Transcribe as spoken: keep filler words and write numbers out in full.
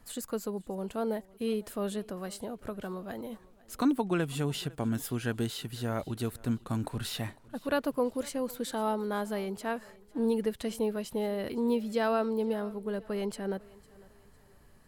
Wszystko ze sobą połączone i tworzy to właśnie oprogramowanie. Skąd w ogóle wziął się pomysł, żebyś wzięła udział w tym konkursie? Akurat o konkursie usłyszałam na zajęciach. Nigdy wcześniej właśnie nie widziałam, nie miałam w ogóle pojęcia na